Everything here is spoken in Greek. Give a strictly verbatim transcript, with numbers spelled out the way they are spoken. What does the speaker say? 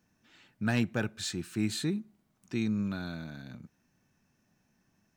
να υπερψηφίσει την